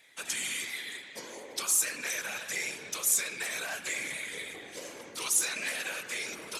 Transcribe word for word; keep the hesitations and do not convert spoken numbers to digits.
To se ne radi, to se ne radi, to se ne radi, to